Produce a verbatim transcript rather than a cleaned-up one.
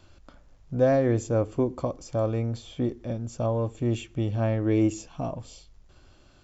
There IS A Food Court Selling Sweet and Sour Fish behind Rey's House